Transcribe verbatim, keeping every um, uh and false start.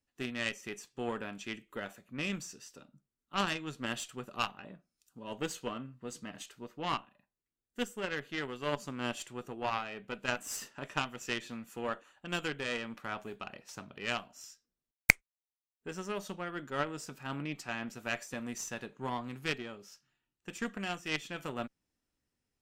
the United States Board on Geographic Name System. I was matched with I, while this one was matched with Y. This letter here was also matched with a Y, but that's a conversation for another day and probably by somebody else. This is also why, regardless of how many times I've accidentally said it wrong in videos, the true pronunciation of the lemon